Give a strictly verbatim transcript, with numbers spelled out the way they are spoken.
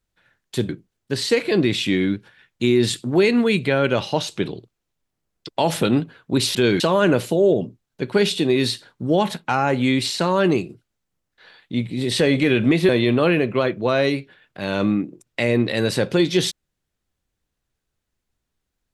To the second issue is when we go to hospital, often we do sign a form. The question is, what are you signing? You, so you get admitted, you're not in a great way, um, and, and they say, please just